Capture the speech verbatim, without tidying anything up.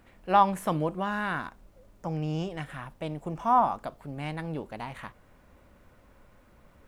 ลองสมมุติว่าตรงนี้นะคะเป็นคุณพ่อกับคุณแม่นั่งอยู่ก็ได้ค่ะ